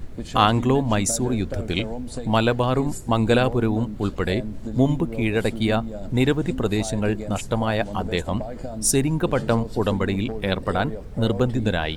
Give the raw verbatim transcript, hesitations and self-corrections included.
Anglo Mysore യുദ്ധത്തിൽ മലബാറും മംഗലാപുരവും ഉൾപ്പെടെ മുമ്പ് കീഴടക്കിയ നിരവധി പ്രദേശങ്ങൾ നഷ്ടമായ അദ്ദേഹം സെരിംഗപട്ടം ഉടമ്പടിയിൽ ഏർപ്പെടാൻ നിർബന്ധിതനായി.